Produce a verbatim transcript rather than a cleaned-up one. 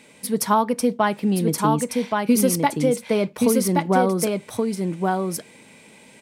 were targeted by communities, were targeted by who communities suspected they had poisoned wells. They had poisoned wells